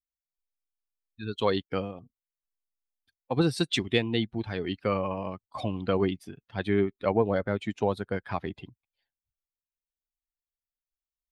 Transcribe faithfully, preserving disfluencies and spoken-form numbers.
就是做一个，哦，不是，是酒店内部它有一个空的位置，他就要问我要不要去做这个咖啡厅。